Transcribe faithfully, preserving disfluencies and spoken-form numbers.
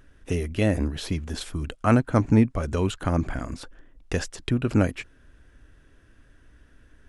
They again receive this food unaccompanied by those compounds, destitute of nitrogen.